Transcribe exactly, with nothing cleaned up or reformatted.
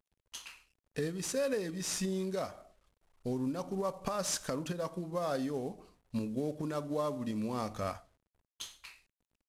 ebiseera ebisinga olunaku lwa Pasika lutera kubaayo mu Gwokuna gwa buli mwaka.